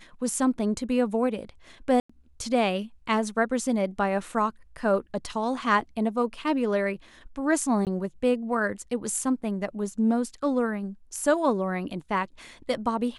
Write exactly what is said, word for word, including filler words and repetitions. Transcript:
was something to be avoided, but today, as represented by a frock coat, a tall hat, and a vocabulary bristling with big words, it was something that was most alluring, so alluring, in fact, that Bobby